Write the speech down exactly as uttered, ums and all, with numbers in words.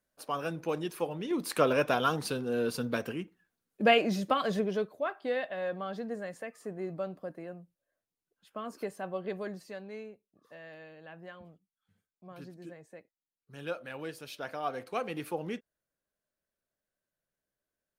Tu prendrais une poignée de fourmis ou tu collerais ta langue sur une, sur une batterie? Ben, je, pense, je, je crois que euh, manger des insectes, c'est des bonnes protéines. Je pense que ça va révolutionner euh, la viande, manger puis, des insectes. Mais là, mais oui, ça, je suis d'accord avec toi, mais les fourmis,